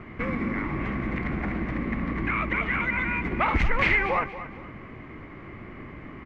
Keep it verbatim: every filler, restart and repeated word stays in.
I'll show you what.